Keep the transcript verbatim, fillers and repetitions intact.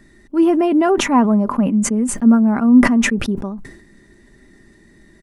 We have made no traveling acquaintances among our own country people.